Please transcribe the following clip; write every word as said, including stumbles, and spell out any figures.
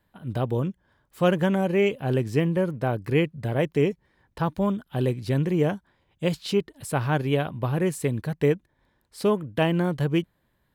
ᱫᱟᱵᱚᱱ ᱯᱷᱟᱨᱜᱟᱱᱟ ᱨᱮ ᱟᱞᱮᱠᱡᱟᱱᱰᱟᱨ ᱫᱟ ᱜᱨᱮᱴ ᱫᱟᱨᱟᱭᱛᱮ ᱛᱷᱟᱯᱚᱱ ᱟᱞᱮᱠᱡᱟᱱᱫᱨᱤᱭᱟ ᱤᱥᱪᱤᱴ ᱥᱟᱦᱟᱨ ᱨᱮᱭᱟᱜ ᱵᱟᱦᱨᱮ ᱥᱮᱱ ᱠᱟᱛᱮᱫ ᱥᱚᱜᱽᱰᱟᱭᱟᱱᱟ ᱫᱷᱟᱹᱵᱤᱡ